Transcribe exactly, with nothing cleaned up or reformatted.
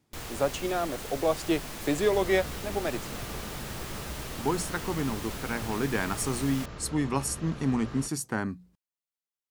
Začínáme v oblasti fyziologie nebo medicíny. Boj s rakovinou, do kterého lidé nasazují svůj vlastní imunitní systém.